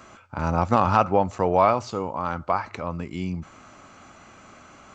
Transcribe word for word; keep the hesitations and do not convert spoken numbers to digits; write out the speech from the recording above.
and I've not had one for a while, so I'm back on the Ian